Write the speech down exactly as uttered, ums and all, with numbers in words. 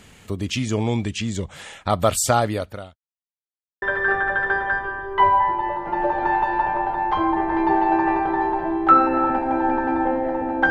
deciso o non deciso a Varsavia tra